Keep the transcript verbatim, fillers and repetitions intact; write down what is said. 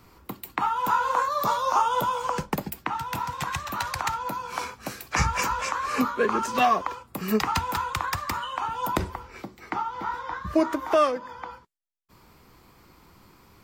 Make it stop. What the fuck?